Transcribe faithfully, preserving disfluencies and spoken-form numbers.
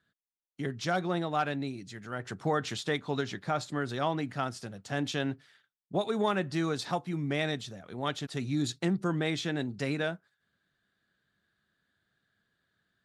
You're juggling a lot of needs. Your direct reports, your stakeholders, your customers, they all need constant attention. What we want to do is help you manage that. We want you to use information and data